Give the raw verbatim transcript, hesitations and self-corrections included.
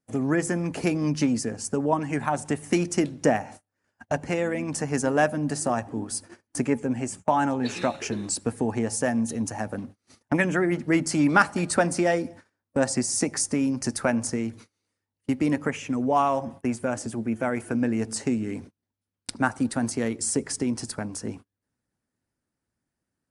the risen King Jesus, the one who has defeated death, appearing to his eleven disciples to give them his final instructions before he ascends into heaven. I'm going to read, read to you Matthew twenty-eight, verses sixteen to twenty. If you've been a Christian a while, these verses will be very familiar to you. Matthew twenty-eight, sixteen to twenty.